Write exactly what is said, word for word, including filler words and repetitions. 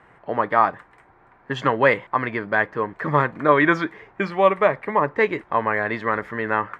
Oh my god. There's no way. I'm gonna give it back to him. Come on. No, he doesn't. He doesn't want it back. Come on, take it. Oh my god, he's running for me now.